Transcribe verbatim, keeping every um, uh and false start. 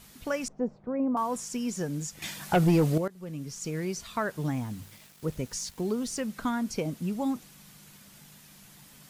place to stream all seasons of the award-winning series Heartland. With exclusive content you won't